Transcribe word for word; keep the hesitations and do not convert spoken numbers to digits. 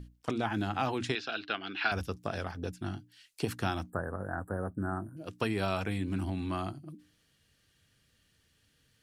طلعنا أول شيء سألتهم عن حالة الطائرة حقتنا، كيف كانت الطائرة، يعني طائرتنا الطيارين منهم